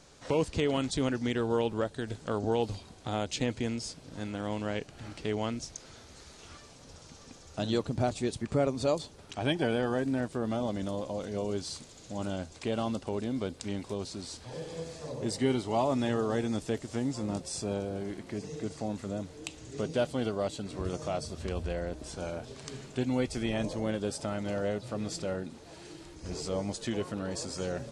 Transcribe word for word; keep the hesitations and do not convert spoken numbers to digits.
Both K one two hundred meter world record or world uh, champions in their own right in K ones. And your compatriots be proud of themselves? I think they're, they're right in there for a medal. I mean, you always want to get on the podium, but being close is is good as well. And they were right in the thick of things, and that's uh, good good form for them. But definitely the Russians were the class of the field there. It uh, didn't wait to the end to win it this time. They were out from the start. There's almost two different races there.